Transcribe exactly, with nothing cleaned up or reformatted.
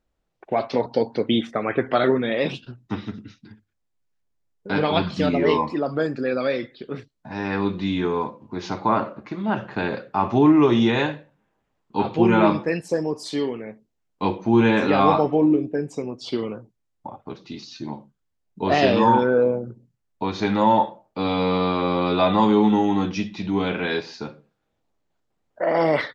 quattro otto otto pista, ma che paragone è? Eh, Una macchina da oddio, vecchio, la Bentley da vecchio. eh, oddio, questa qua, che marca è? Apollo I E? Oppure Apollo la, Intensa Emozione. Si oppure chiama proprio la, Apollo Intensa Emozione. ah, fortissimo, o se Eh, no, eh, o se no, eh, la nove uno uno G T due R S. eh,